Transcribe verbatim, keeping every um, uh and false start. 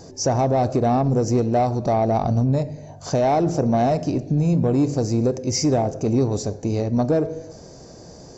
सहाबा किराम रज़ी अल्लाह ताला अन्हुम ने ख्याल फरमाया कि इतनी बड़ी फजीलत इसी रात के लिए हो सकती है, मगर